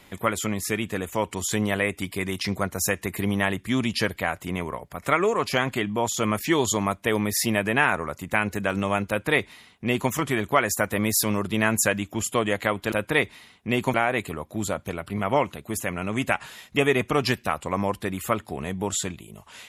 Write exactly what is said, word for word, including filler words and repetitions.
nel quale sono inserite le foto segnaletiche dei cinquantasette criminali più ricercati in Europa. Tra loro c'è anche il boss mafioso Matteo Messina Denaro, latitante dal novantatré, nei confronti del quale è stata emessa un'ordinanza di custodia cautelare tre, nei conflari che lo accusa per la prima volta, e questa è una novità, di avere progettato la morte di Falcone e Borsellino.